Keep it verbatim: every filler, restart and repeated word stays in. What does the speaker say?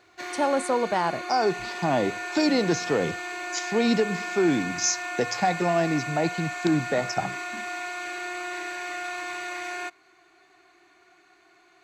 Tell us all about it. Okay. Food industry. Freedom Foods. The tagline is making food better.